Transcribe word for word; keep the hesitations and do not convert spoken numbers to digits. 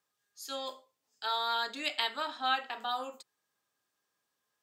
So, uh, do you ever heard about